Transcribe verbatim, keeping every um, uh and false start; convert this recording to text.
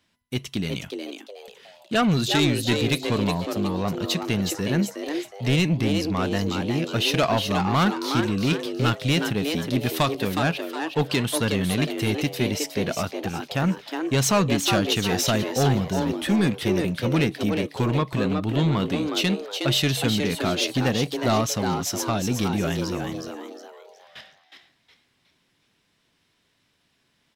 etkileniyor. etkileniyor. Yalnızca yüzde biri koruma altında olan açık denizlerin derin deniz madenciliği, aşırı avlanma, kirlilik, nakliye trafiği gibi faktörler okyanuslara yönelik tehdit ve riskleri arttırırken, yasal bir çerçeveye sahip olmadığı ve tüm ülkelerin kabul ettiği bir koruma planı bulunmadığı için aşırı sömürüye karşı giderek daha savunmasız hale geliyor aynı zamanda.